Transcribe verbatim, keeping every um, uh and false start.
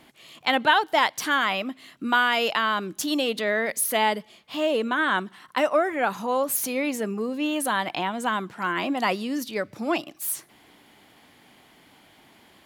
And about that time, my um, teenager said, hey, Mom, I ordered a whole series of movies on Amazon Prime, and I used your points.